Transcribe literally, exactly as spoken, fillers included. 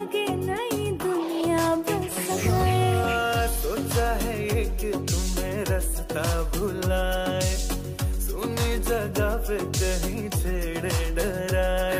सोचा है ये कि तुम्हें रास्ता भुलाए, सुनी जगह पे कहीं छेड़े डराए।